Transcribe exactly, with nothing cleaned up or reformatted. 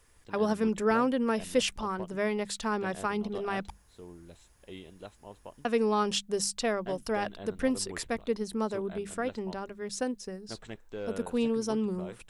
I will have him drowned in my fish pond the very next time I find him in my apartment. Having launched this terrible threat, the prince expected his mother would be frightened out of her senses, but the queen was unmoved.